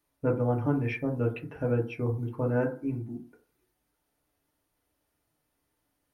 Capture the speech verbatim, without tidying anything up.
و به آنها نشان داد که توجه میکند این بود.